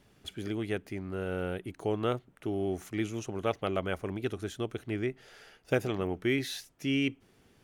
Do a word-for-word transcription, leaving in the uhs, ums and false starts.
Να πεις λίγο για την uh, εικόνα του Φλίσβου στο πρωτάθλημα, αλλά με αφορμή για το χθεσινό παιχνίδι, θα ήθελα να μου πεις τι